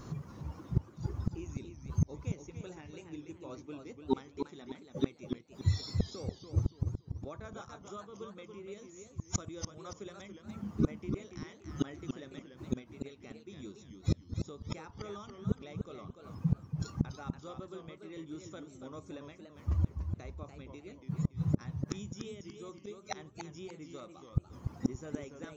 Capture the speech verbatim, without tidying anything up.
easily. Okay, simple handling will be possible with multi-filament material. So, what are the absorbable materials for your monofilament material and multi-filament material can be used? So, caprolon, glycolon are the absorbable material used for monofilament type of material, and P G A resorbic and P G A resorb. These are the examples.